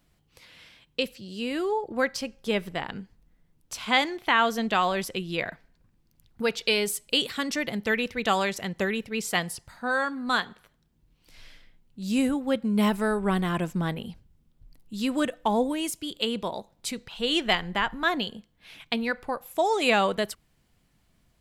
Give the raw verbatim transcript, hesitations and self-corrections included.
If you were to give them ten thousand dollars a year, which is eight hundred thirty-three dollars and thirty-three cents per month, you would never run out of money. You would always be able to pay them that money, and your portfolio that's